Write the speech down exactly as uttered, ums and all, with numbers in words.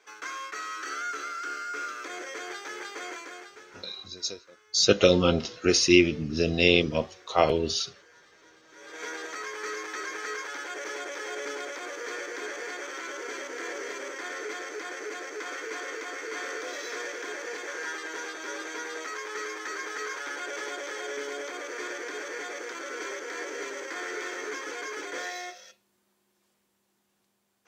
The settlement received the name of Cowes.